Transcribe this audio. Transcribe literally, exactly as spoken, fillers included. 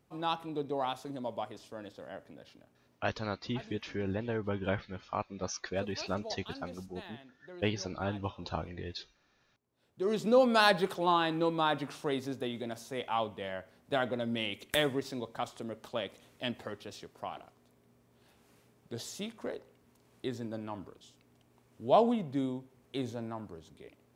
knocking the door, asking him about his furnace or air conditioner. Alternativ wird für länderübergreifende Fahrten das Quer-durchs-Land-Ticket angeboten, welches an allen Wochentagen gilt. There is no magic line, no magic phrases that you're going to say out there that are going to make every single customer click and purchase your product. The secret is in the numbers. What we do is a numbers game.